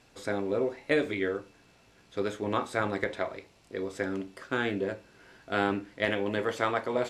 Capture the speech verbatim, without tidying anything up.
Sound a little heavier, so this will not sound like a Tele. It will sound kinda, um, and it will never sound like a Les